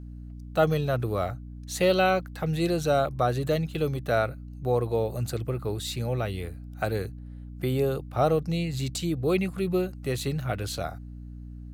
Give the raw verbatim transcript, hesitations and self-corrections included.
तामिलनाडुआ से लाख थामजि रोजा बाजिदाइन किल'मिटार बर्ग ओनसोलफोरखौ सिङाव लायो आरो बेयो भारतनि जिथि बयनिख्रुइबो देरसिन हादोरसा।